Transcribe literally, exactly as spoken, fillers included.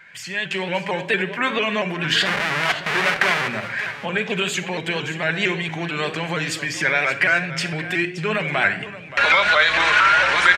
Qui ont remporté le plus grand nombre de championnats de la CAN. On écoute un supporter du Mali au micro de notre envoyé spécial à la CAN, Timothée Donamai. Comment voyez-vous